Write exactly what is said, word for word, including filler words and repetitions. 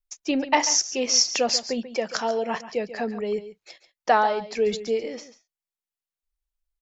Dim esgus dros beidio cael Radio Cymru dau drwy'r dydd.